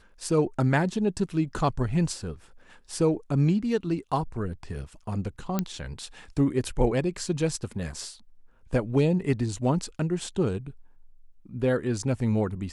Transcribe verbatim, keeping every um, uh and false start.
so imaginatively comprehensive, so immediately operative on the conscience through its poetic suggestiveness, that when it is once understood, there is nothing more to be